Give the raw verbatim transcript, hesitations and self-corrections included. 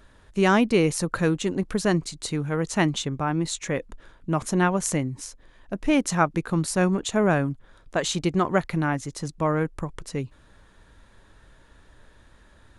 The idea so cogently presented to her attention by Miss Tripp not an hour since appeared to have become so much her own that she did not recognise it as borrowed property.